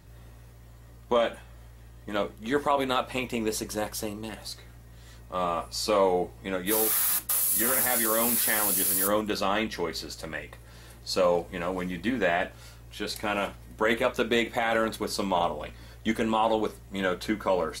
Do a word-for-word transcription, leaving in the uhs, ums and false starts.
But, you know, you're probably not painting this exact same mask. Uh, so, you know, you'll, you're going to have your own challenges and your own design choices to make. So, you know, when you do that, just kind of break up the big patterns with some modeling. You can model with, you know, two colors.